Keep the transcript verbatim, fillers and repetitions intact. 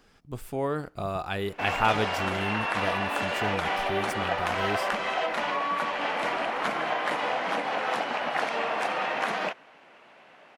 before. Uh, I, I have a dream that in the future my kids, my daughters,